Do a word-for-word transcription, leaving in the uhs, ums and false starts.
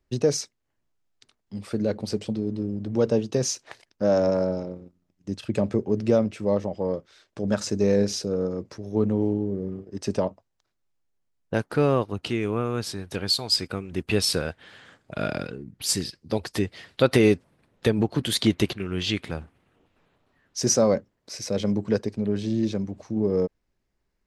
vitesse. On fait de la conception de, de, de boîtes à vitesse. Euh, des trucs un peu haut de gamme, tu vois, genre euh, pour Mercedes, euh, pour Renault, euh, et cetera. D'accord, ok, ouais, ouais, c'est intéressant. C'est comme des pièces. Euh, euh, c'est donc t'es, toi, t'es, t'aimes beaucoup tout ce qui est technologique là. C'est ça, ouais. C'est ça. J'aime beaucoup la technologie, j'aime beaucoup.